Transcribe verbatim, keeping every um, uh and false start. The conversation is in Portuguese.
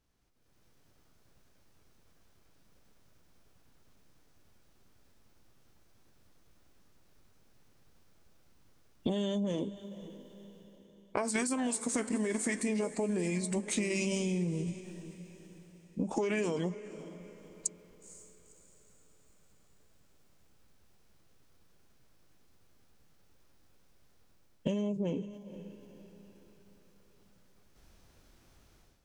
Uhum. Às vezes a música foi primeiro feita em japonês do que em, em coreano. Uhum.